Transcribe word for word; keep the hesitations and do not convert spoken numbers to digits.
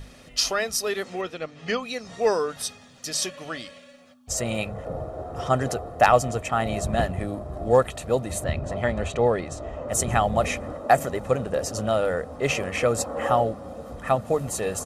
translated more than a million words, disagreed. Seeing hundreds of thousands of Chinese men who work to build these things and hearing their stories and seeing how much effort they put into this is another issue, and it shows how, how important this is.